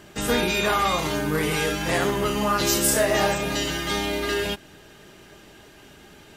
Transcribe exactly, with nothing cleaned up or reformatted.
Freedom, remembering what you said.